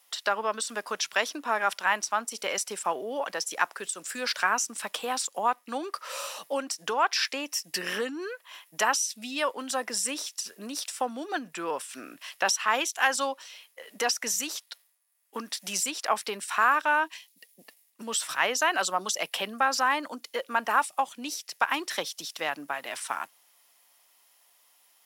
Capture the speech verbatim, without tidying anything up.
darüber müssen wir kurz sprechen, Paragraph dreiundzwanzig der S t V O, das ist die Abkürzung für Straßenverkehrsordnung. Und dort steht drin, dass wir unser Gesicht nicht vermummen dürfen. Das heißt also, das Gesicht und die Sicht auf den Fahrer muss frei sein, also man muss erkennbar sein und man darf auch nicht beeinträchtigt werden bei der Fahrt.